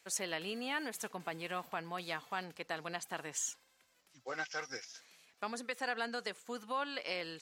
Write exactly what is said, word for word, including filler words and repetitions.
En la línea, nuestro compañero Juan Moya. Juan, ¿qué tal? Buenas tardes. Buenas tardes. Vamos a empezar hablando de fútbol. El